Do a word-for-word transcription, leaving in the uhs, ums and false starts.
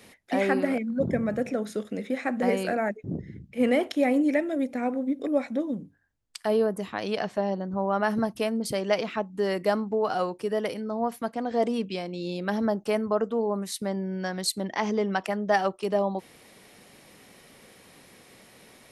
في حد ايوه، هيعمل له كمادات لو سخن، في حد هيسأل ايوه، عليه. هناك يا عيني لما بيتعبوا بيبقوا لوحدهم. ايوه، دي حقيقة فعلا. هو مهما كان مش هيلاقي حد جنبه او كده، لان هو في مكان غريب يعني. مهما كان برضو هو مش من مش من اهل المكان ده او كده. هو